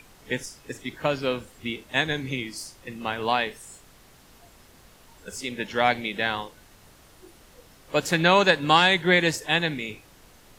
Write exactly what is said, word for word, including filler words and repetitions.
It's, it's because of the enemies in my life that seem to drag me down. But to know that my greatest enemy